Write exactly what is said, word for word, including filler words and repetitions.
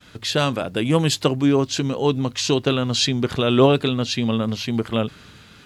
עכשיו, ועד היום יש תרבויות שמאוד מקשות על אנשים בכלל, לא רק על נשים, על אנשים בכלל.